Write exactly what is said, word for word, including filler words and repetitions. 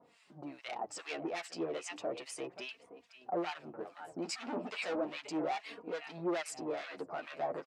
do that. So we have the F D A that's in charge of safety. A lot of improvements need to be there when they do that. We have the U S D A, the Department of Agriculture.